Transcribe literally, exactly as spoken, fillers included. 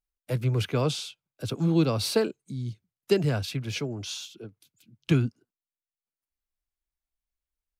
at vi måske også altså udrydder os selv i den her civilisations øh, død?